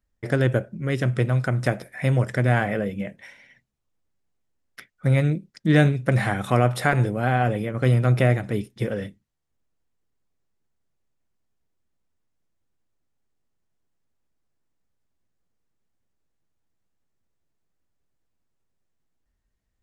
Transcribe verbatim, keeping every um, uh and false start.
ก็เลยแบบไม่จำเป็นต้องกำจัดให้หมดก็ได้อะไรอย่างเงี้ยเพราะงั้นเรื่องปัญหาคอร์รัปชันหรือว่าอะไรเงี้ยมันก็ยังต้องแก้กันไปอีกเยอะเลย